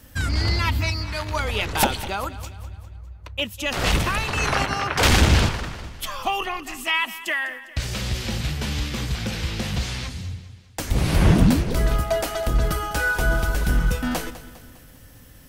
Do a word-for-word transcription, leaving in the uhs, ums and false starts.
Nothing to worry about, Goat. It's just a tiny little total disaster.